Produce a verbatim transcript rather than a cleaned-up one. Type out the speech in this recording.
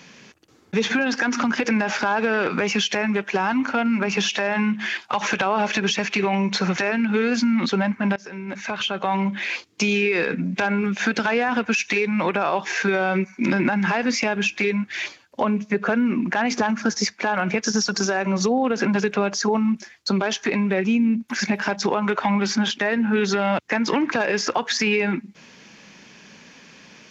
Wir spüren es ganz konkret in der Frage, welche Stellen wir planen können, welche Stellen auch für dauerhafte Beschäftigung zur Stellenhülsen, so nennt man das in Fachjargon, die dann für drei Jahre bestehen oder auch für ein halbes Jahr bestehen. Und wir können gar nicht langfristig planen. Und jetzt ist es sozusagen so, dass in der Situation, zum Beispiel in Berlin, das ist mir gerade zu Ohren gekommen, dass eine Stellenhülse ganz unklar ist, ob sie